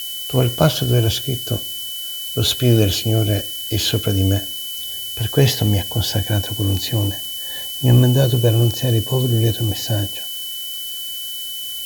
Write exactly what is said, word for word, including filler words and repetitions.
Tu al passo dove era scritto lo Spirito del Signore è sopra di me. Per questo mi ha consacrato con l'unzione. Mi ha mandato per annunziare ai poveri il lieto messaggio.